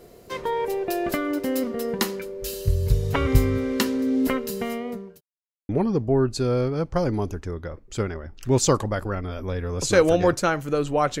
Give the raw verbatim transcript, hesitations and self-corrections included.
One of the boards uh, probably a month or two ago. So anyway, we'll circle back around to that later. Let's I'll say it one more time for those watching.